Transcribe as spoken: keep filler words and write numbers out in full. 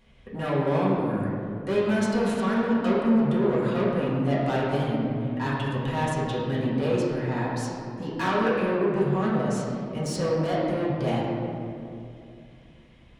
No longer. They must have finally opened the door, hoping that by then, after the passage of many days perhaps, the outer air would be harmless, and so met their death.